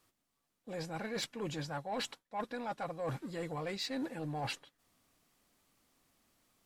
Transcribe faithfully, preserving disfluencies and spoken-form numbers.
Les darreres pluges d'agost porten la tardor i aigualeixen el most.